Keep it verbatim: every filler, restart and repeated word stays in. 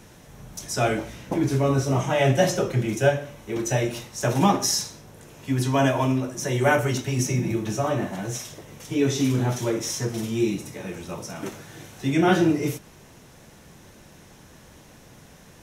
So if you were to run this on a high-end desktop computer, it would take several months. If you were to run it on, say, your average P C that your designer has, he or she would have to wait several years to get those results out. So you can imagine if